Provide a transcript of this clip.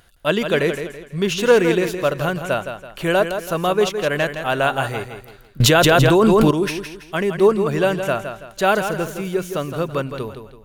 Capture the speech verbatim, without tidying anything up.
अलीकडेच मिश्र रिले स्पर्धांचा खेळात समावेश करण्यात आला आहे, ज्यात दोन पुरुष आणि दोन महिलांचा चार सदस्यीय संघ बनतो.